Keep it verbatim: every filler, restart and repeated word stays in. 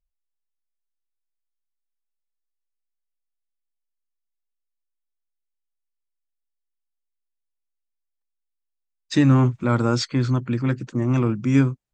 Sí, no, la verdad es que es una película que tenía en el olvido.